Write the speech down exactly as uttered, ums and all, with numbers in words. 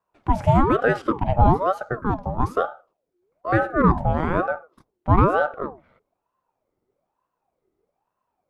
Mas que realmente é super legal nessa pergunta, você. Mesmo por outro lado, por exemplo,